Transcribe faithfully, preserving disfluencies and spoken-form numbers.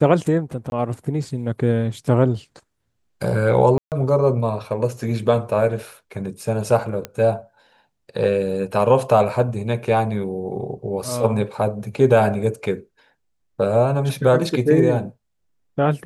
اشتغلت امتى؟ انت ما عرفتنيش انك اشتغلت. أه والله مجرد ما خلصت جيش بقى، انت عارف كانت سنة سحلة وبتاع. أه اتعرفت على حد هناك يعني و- ووصلني اه، بحد كده، يعني جت كده. فأنا مش بقاليش اشتغلت كتير فين؟ يعني. اشتغلت